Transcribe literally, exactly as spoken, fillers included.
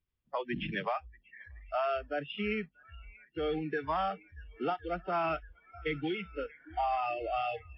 sau de cineva, uh, dar și că undeva latura asta egoistă a, a